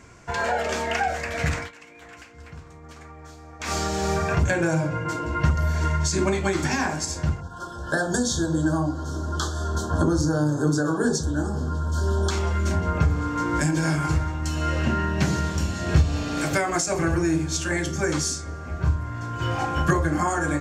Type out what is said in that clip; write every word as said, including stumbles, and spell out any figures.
And uh, see, when he when he passed that mission, you know, it was uh, it was at a risk, you know. And uh, I found myself in a really strange place, broken-hearted.